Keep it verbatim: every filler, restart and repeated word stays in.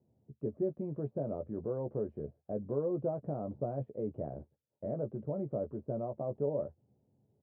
Get fifteen percent off your Burrow purchase at burrow dot com slash A cast and up to twenty-five percent off outdoor.